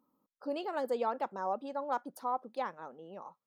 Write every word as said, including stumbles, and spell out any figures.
คือนี่กำลังจะย้อนกลับมาว่าพี่ต้องรับผิดชอบทุกอย่างเหล่านี้เหรอ